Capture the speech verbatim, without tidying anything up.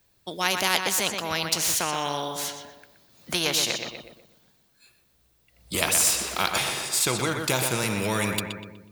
why that isn't going to solve the issue. Yes, uh, so we're definitely more engaged.